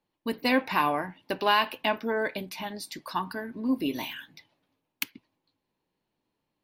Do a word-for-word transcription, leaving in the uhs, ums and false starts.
With their power, the Black Emperor intends to conquer Movieland.